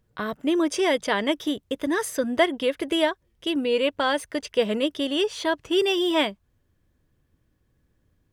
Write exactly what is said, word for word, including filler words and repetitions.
आपने मुझे अचानक ही इतना सुंदर गिफ्ट दिया कि मेरे पास कुछ कहने के लिए शब्द ही नहीं हैं।